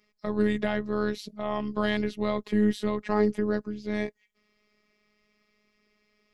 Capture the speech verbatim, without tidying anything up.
a really diverse um, brand as well too. So trying to represent